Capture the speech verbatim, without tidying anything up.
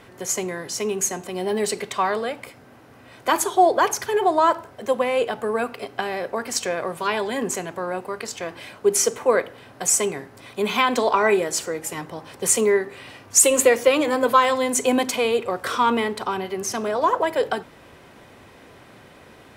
the singer singing something, and then there's a guitar lick. That's a whole, that's kind of a lot the way a Baroque uh, orchestra or violins in a Baroque orchestra would support a singer. In Handel arias, for example, the singer sings their thing and then the violins imitate or comment on it in some way, a lot like a, a